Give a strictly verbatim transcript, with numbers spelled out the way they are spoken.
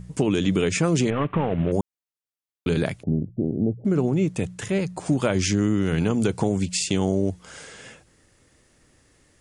pour le libre-échange et encore moins le lac Mead. M. Mulroney était très courageux, un homme de conviction.